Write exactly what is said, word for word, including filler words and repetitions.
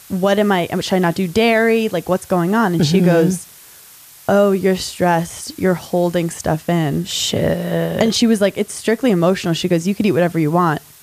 what am I, should I not do dairy? Like, what's going on? And mm-hmm. she goes, oh, you're stressed. You're holding stuff in. Shit. And she was like, it's strictly emotional. She goes, you could eat whatever you want.